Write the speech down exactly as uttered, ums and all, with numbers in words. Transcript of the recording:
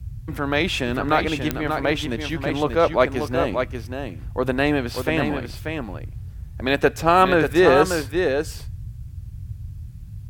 information. I'm not going to give you information that you can look up like his name, like his name, or the name of his family. His family. I mean, at the time of this,